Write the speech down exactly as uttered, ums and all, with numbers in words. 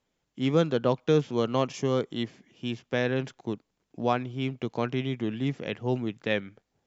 even the doctors were not sure if his parents could want him to continue to live at home with them